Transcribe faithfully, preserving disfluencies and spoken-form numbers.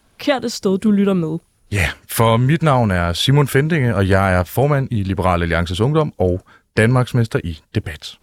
forkerte sted, du lytter med. Ja, yeah, for mit navn er Simon Fendinge, og jeg er formand i Liberal Alliances Ungdom og Danmarksmester i debat.